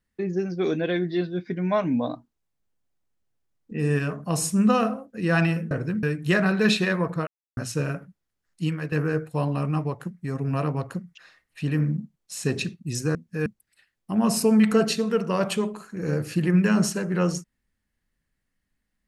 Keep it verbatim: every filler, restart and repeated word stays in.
İzlediğiniz ve önerebileceğiniz bir film var mı bana? Ee, aslında yani derdim. Ee, genelde şeye bakar. Mesela IMDb puanlarına bakıp, yorumlara bakıp film seçip izler. Ee, ama son birkaç yıldır daha çok e, filmdense biraz